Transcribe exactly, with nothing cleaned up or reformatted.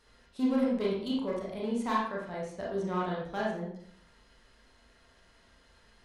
He would have been equal to any sacrifice that was not unpleasant.